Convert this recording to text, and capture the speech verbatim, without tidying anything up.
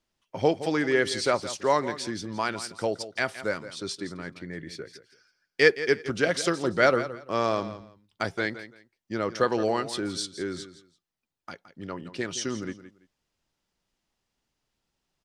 Hopefully the A F C South is strong next season, minus the Colts. F them, says Steven nineteen eighty-six. It it projects certainly better. Um, I think, you know, Trevor Lawrence is is, I, you know, you can't assume that he